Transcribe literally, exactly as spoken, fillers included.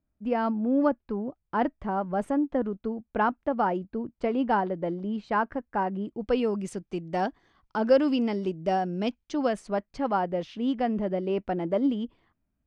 ದ್ಯ ಮೂವತ್ತು ಅರ್ಥ ವಸಂತ ಋತು ಪ್ರಾಪ್ತವಾಯಿತು ಚಳಿಗಾಲದಲ್ಲಿ ಶಾಖಕ್ಕಾಗಿ ಉಪಯೋಗಿಸುತ್ತಿದ್ದ ಅಗರುವಿನಲ್ಲಿದ್ದ ಮೆಚ್ಚುವ ಸ್ವಚ್ಛವಾದ ಶ್ರೀಗಂಧದ ಲೇಪನದಲ್ಲಿ